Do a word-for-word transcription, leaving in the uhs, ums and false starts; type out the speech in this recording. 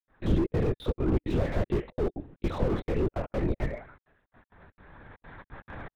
Son Luis Lagallejo y Jorge Larrañaga.